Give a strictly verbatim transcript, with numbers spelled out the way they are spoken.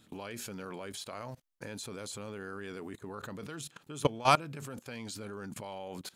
life and their lifestyle. And so that's another area that we could work on. But there's there's a lot of different things that are involved